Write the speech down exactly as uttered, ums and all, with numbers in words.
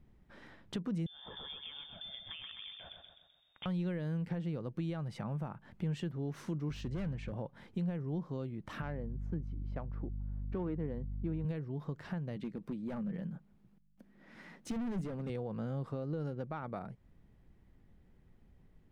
这不仅当一个人开始有了不一样的想法，并试图付诸实践的时候，应该如何与他人自己相处？周围的人又应该如何看待这个不一样的人呢？今天的节目里，我们和乐乐的爸爸